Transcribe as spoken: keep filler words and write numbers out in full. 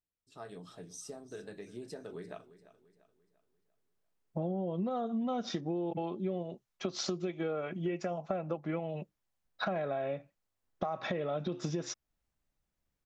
它有很香的那个椰浆的味道。哦，那那岂不用就吃这个椰浆饭都不用菜来搭配了，就直接吃